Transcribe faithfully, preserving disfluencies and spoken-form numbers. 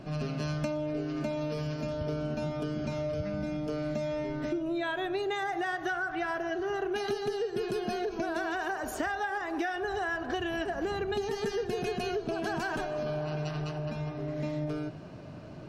Yarım ineyle dağ yarılır mı? Seven gönül kırılır mı?